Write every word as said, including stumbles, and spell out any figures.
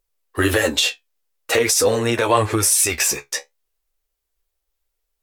Revenge takes only the one who seeks it.